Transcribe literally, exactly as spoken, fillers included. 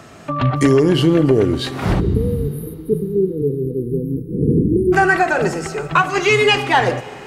Η ωραία σου δεν μου άρεσε. Δεν ανακατώνεις εσύ. Αφού γίνει είναι ευκαιρέτη.